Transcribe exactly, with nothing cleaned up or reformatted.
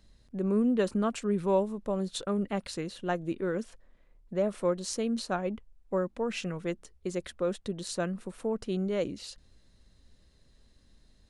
The moon does not revolve upon its own axis like the Earth, therefore the same side, or a portion of it, is exposed to the sun for fourteen days.